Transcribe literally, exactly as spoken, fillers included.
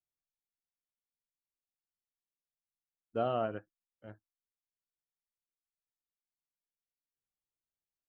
Da hora. É.